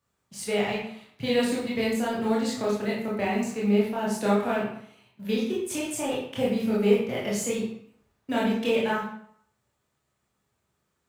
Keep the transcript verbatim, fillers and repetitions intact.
i Sverige. Peter Suli Bengtsson, nordisk korrespondent for Berlingske med fra Stockholm. Hvilke tiltag kan vi forvente at se, når det gælder